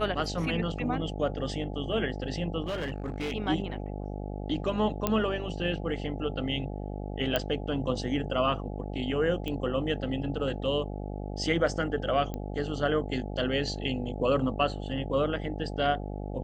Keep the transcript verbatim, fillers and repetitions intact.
Más o menos como unos cuatrocientos dólares, trescientos dólares, porque... Imagínate. ¿Y, y cómo, cómo lo ven ustedes, por ejemplo, también el aspecto en conseguir trabajo? Porque yo veo que en Colombia también, dentro de todo, sí hay bastante trabajo, que eso es algo que tal vez en Ecuador no pasa. O sea, en Ecuador la gente está